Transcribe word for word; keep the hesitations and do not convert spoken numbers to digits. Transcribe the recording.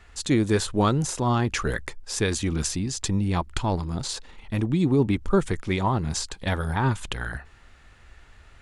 "Let's do this one sly trick," says Ulysses to Neoptolemus, "and we will be perfectly honest ever after."